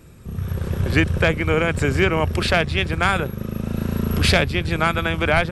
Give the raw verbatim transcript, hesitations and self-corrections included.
A gente tá ignorante, vocês viram? Uma puxadinha de nada. Puxadinha de nada na embreagem.